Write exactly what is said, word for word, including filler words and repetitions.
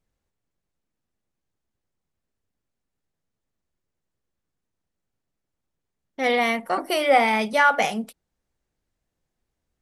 Hay là có khi là do bạn